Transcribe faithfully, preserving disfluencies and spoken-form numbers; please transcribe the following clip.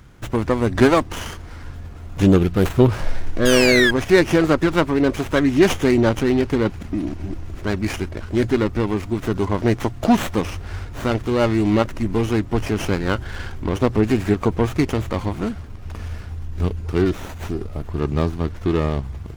Sportowe Grop. Dzień dobry Państwu. E, właściwie księdza Piotra powinienem przedstawić jeszcze inaczej, nie tyle w najbliższych dniach, nie tyle proboszcz Górce Duchownej, co kustosz Sanktuarium Matki Bożej Pocieszenia, można powiedzieć Wielkopolskiej Częstochowy? No to jest akurat nazwa, która